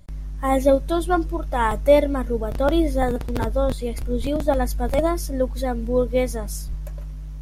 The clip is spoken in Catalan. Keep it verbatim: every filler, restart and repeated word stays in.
Els autors van portar a terme robatoris de detonadors i explosius de les pedreres luxemburgueses.